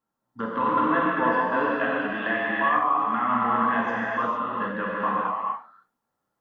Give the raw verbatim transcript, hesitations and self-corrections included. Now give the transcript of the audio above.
The tournament was held at the landmark now known as Bath Letter Park.